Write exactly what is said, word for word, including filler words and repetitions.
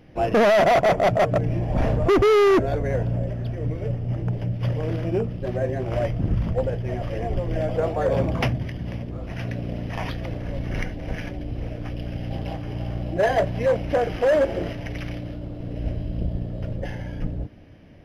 Right over here. What are we going to do? Stand right here on the light. Hold that thing up there. Jump right in. Nah, she doesn't try to play with me.